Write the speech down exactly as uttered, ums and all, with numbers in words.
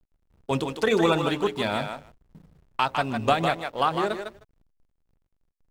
Untuk triwulan berikutnya akan banyak lahir